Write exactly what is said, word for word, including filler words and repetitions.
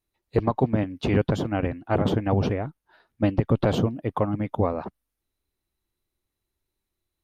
Emakumeen txirotasunaren arrazoi nagusia mendekotasun ekonomikoa da.